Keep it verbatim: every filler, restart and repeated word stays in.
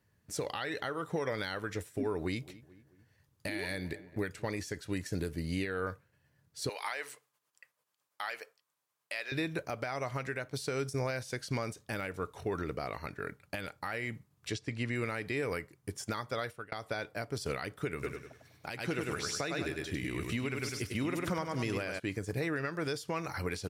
So I, I record on average of four a week, and we're twenty-six weeks into the year. So I've I've edited about one hundred episodes in the last six months, and I've recorded about one hundred. And I, just to give you an idea, like, it's not that I forgot that episode. I could have I could have recited it to you. If you would have if you would have come up to me last week and said, "Hey, remember this one?" I would have said,